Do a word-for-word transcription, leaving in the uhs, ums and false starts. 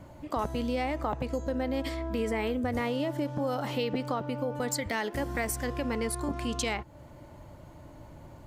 Copy लिया है, copy के ऊपर मैंने डिज़ाइन बनाई है, फिर हेवी कॉपी को ऊपर से डालकर प्रेस करके मैंने उसको खींचा है।